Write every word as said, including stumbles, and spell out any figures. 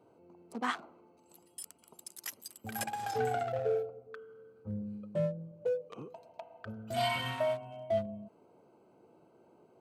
走吧。